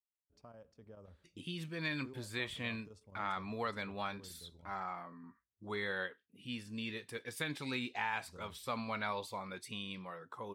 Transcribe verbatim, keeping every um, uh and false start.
tie it together. He's been in a position uh, more than once um, where he's needed to essentially ask of someone else on the team or the coach